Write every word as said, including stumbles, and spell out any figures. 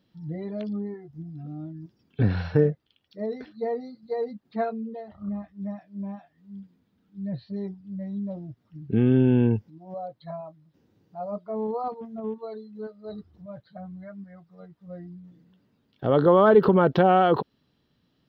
Jadi jadi jadi cam na na na na na save na inabuki. Hmm. Mua cam. Abagabo babo nabo bari bari ku macam yamwe ko bari ku bari. Abagabo bari ku mata